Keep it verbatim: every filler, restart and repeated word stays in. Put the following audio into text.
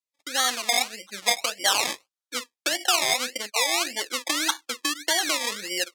na unidade desapegar e separar entre doze e com, e com todas as vias.